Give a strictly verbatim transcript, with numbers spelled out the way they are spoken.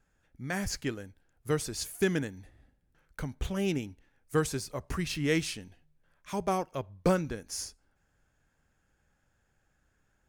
masculine versus feminine, complaining versus appreciation. How about abundance